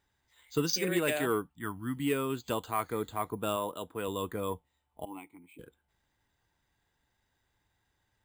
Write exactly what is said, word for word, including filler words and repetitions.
So this is going to be like go. your your Rubio's, Del Taco, Taco Bell, El Pollo Loco, all that kind of shit.